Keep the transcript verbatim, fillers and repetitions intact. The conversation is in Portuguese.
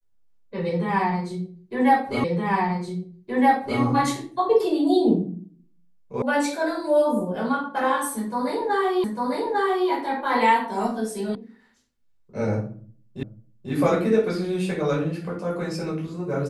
É verdade. Eu já, eu, verdade. Eu já, eu, o Ah, Vaticano é tão pequenininho. O Vaticano é novo, é uma praça, então nem vai, então nem vai atrapalhar tanto assim. é. E fora que depois que a gente chegar lá, a gente pode estar conhecendo outros lugares